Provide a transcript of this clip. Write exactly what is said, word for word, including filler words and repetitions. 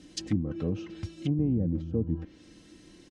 συστήματος είναι η ανισότητα